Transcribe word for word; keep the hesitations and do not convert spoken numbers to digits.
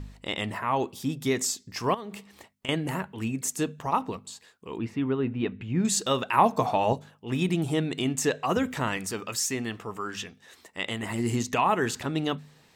and how he gets drunk, and that leads to problems. We see really the abuse of alcohol leading him into other kinds of, of sin and perversion. And his daughters coming up